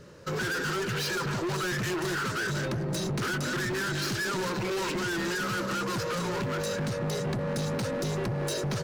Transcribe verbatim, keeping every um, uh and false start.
Перекрыть все входы и выходы. Предпринять все возможные меры предосторожности.